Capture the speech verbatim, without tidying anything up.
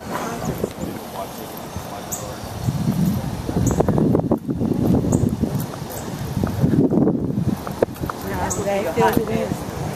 Today fills it in.